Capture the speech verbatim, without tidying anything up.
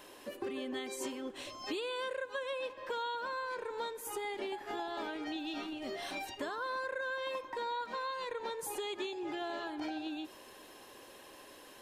Приносил первый карман с орехами, второй карман с деньгами.